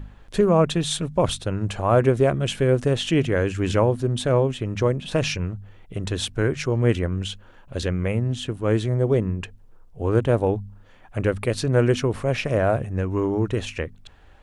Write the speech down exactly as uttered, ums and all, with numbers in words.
Two artists of Boston, tired of the atmosphere of their studios, resolved themselves in joint session into spiritual mediums as a means of raising the wind, or the devil, and of getting a little fresh air in the rural district.